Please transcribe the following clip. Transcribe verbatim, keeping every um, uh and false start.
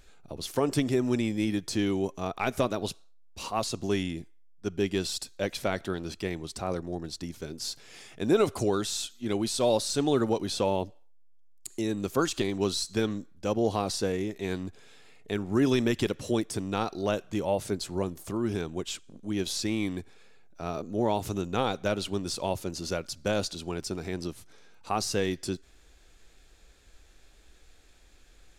uh, was fronting him when he needed to. Uh, I thought that was possibly the biggest X factor in this game was Tyler Moorman's defense. And then, of course, you know, we saw similar to what we saw in the first game was them double Hasay and and really make it a point to not let the offense run through him, which we have seen uh, more often than not. That is when this offense is at its best, is when it's in the hands of Hasay to